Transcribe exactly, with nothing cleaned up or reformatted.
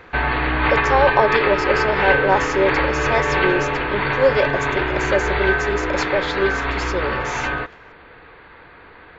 A town audit was also held last year to assess ways to improve the estate accessibility, especially to seniors.